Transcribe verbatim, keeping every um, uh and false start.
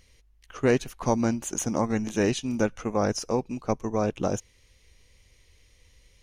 Creative Commons is an organization that provides open copyright licenses.